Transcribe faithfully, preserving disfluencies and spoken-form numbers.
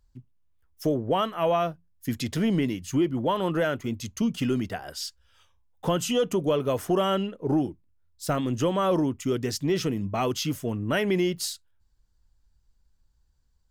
for one hour fifty-three minutes, will be one hundred twenty-two kilometers. Continue to Gwalgafuran Road, Sam Njoma Road to your destination in Bauchi for nine minutes,